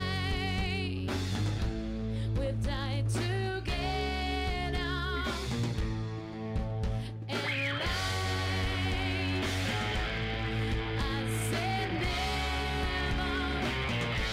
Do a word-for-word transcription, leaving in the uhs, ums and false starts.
We've died together, and life, I said never.